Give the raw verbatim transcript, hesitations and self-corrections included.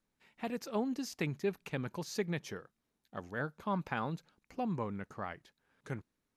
had its own distinctive chemical signature, a rare compound, plumbonecrite,